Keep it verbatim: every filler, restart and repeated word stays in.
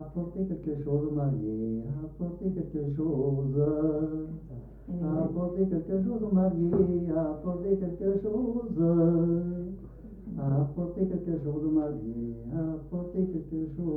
Apporter quelque chose au marié, apporter quelque chose, apporter quelque chose au marié, apporter quelque chose, apporter quelque chose au marié, apporter quelque chose.